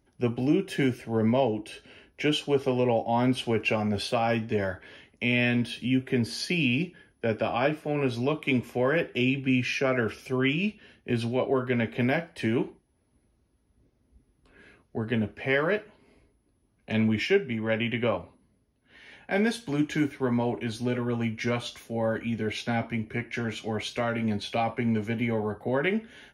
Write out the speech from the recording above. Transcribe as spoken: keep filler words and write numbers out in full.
the Bluetooth remote just with a little on switch on the side there. And you can see that the iPhone is looking for it. A B Shutter three is what we're going to connect to. We're going to pair it, and we should be ready to go. And this Bluetooth remote is literally just for either snapping pictures or starting and stopping the video recording.